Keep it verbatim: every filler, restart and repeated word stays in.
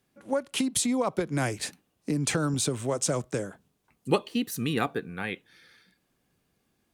What keeps you up at night in terms of what's out there? What keeps me up at night?